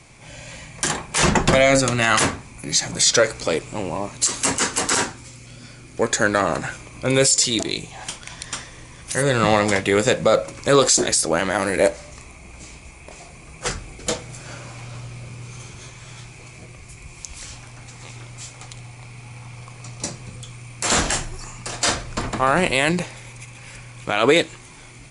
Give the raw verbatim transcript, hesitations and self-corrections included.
But as of now, I just have the strike plate unlocked or turned on. And this T V. I really don't know what I'm going to do with it, but it looks nice the way I mounted it. Alright, and that'll be it.